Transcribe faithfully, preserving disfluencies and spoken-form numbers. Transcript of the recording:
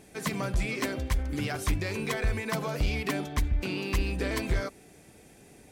See my D M. Me I see them get them, me never eat them. Mmm, them girl.